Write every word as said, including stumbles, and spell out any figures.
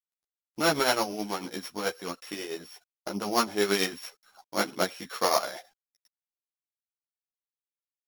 No man or woman is worth your tears, and the one who is won't make you cry.